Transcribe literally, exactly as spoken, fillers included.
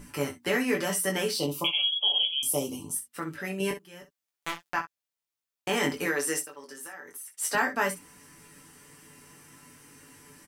They're your destination for savings from premium gifts and irresistible desserts. Start by